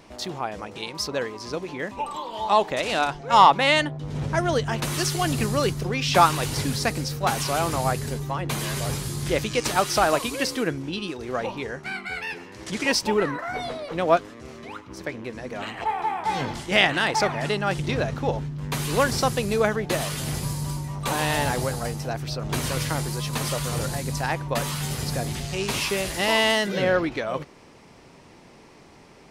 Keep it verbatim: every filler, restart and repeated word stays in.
too high on my game. So there he is. He's over here. Okay. Uh, aw, man. I really, I, this one you can really three-shot in like two seconds flat, so I don't know why I couldn't find him there. But yeah, if he gets outside, like, you can just do it immediately right here. You can just do it, you know what? Let's see if I can get an egg on him. Yeah, nice. Okay, I didn't know I could do that. Cool. You learn something new every day. And I went right into that for some reason. I was trying to position myself for another egg attack, but just gotta be patient. And there we go.